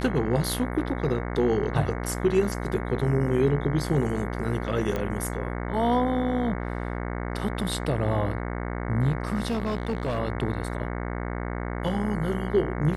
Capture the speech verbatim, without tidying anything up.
例えば和食とかだと、なんはい。か作りやすくて子供も喜びそうなものって何かアイデアありますか？ああ、だとしたら、肉じゃがとかどうですか？ああー、なるほど。